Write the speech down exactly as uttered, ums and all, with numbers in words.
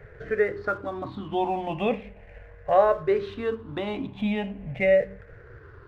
Süre saklanması zorunludur. A beş yıl, B iki yıl, C